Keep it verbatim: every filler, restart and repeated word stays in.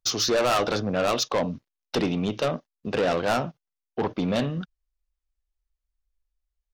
associada a altres minerals com tridimita, realgar, orpiment,